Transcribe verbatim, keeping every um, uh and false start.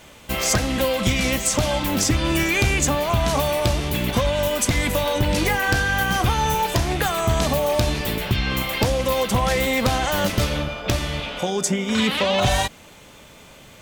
山沟也从情一重，何其风也好风高，我都退不何其风。